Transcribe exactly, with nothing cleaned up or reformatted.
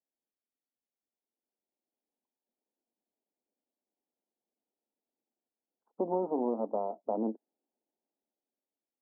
스물스물하다. 나는